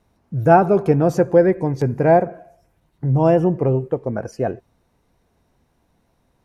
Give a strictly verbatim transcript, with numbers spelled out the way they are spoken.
Dado que no se puede concentrar, no es un producto comercial.